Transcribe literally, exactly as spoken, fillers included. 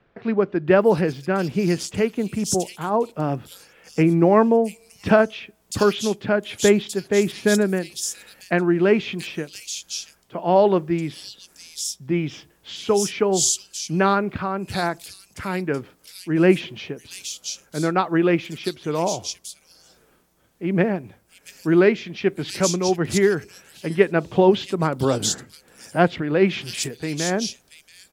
exactly what the devil has done. He has taken people out of a normal touch, personal touch, face-to-face sentiment and relationship to all of these, these social, non-contact kind of relationships. And they're not relationships at all. Amen. Relationship is coming over here and getting up close to my brother. That's relationship. Amen.